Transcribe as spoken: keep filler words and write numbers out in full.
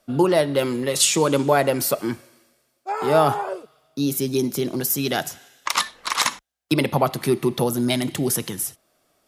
bullet them, let's show them boy them something. Yo, easy gentin, wanna see that? Give me the power to kill two thousand men in two seconds.